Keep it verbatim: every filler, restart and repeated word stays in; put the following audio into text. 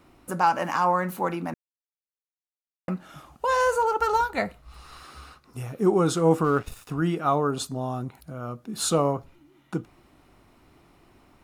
about an hour and forty minutes. Was a little bit longer. Yeah, it was over three hours long. Uh, so the